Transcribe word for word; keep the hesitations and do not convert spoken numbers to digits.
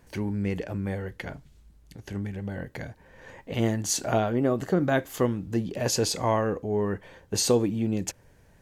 through Mid-America, through Mid-America. And, uh, you know, coming back from the S S R or the Soviet Union,